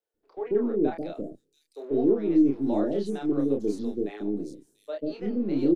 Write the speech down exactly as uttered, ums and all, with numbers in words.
According to Rebecca, the wolverine is the largest member of the weasel family, but even males